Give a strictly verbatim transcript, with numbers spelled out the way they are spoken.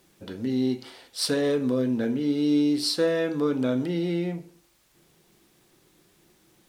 Demi, c'est mon ami, c'est mon ami.